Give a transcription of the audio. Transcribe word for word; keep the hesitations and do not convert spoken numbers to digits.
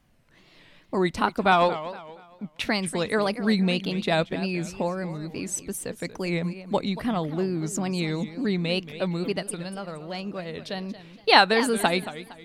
where we talk about translate or like remaking Japanese horror movies specifically, and what you kind of lose when you remake a movie that's in another language. And yeah, there's this I